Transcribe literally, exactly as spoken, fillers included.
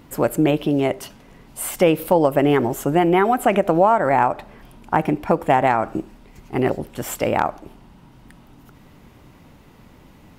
It's what's making it stay full of enamel. So then now once I get the water out, I can poke that out and, and it'll just stay out.